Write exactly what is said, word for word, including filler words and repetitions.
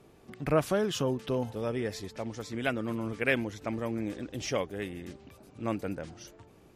Rafael Souto. Todavía si estamos asimilando, non nos creemos, estamos aún en, en shock e eh, non entendemos.